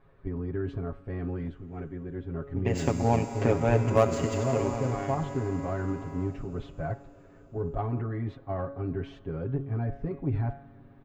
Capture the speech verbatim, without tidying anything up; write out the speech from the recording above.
Be leaders in our families. We want to be leaders in our communities. Бесогон ТВ двадцать два. We've got to foster an environment of mutual respect where boundaries are understood, and I think we have